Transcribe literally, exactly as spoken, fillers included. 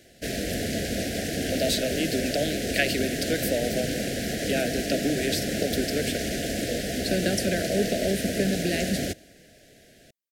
Want als ze dat niet doen, dan krijg je weer die terugval van... ja, de taboe is, komt weer terug, zeg maar. Zodat we er open over kunnen blijven